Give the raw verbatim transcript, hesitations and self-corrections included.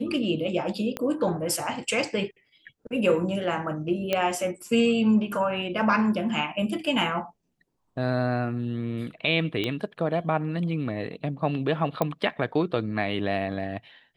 cái gì để giải trí cuối cùng để xả stress đi. Ví dụ như là mình đi uh, xem phim, đi coi đá banh chẳng hạn, em thích cái nào? Ờ, em thì em thích coi đá banh đó, nhưng mà em không biết không không chắc là cuối tuần này là là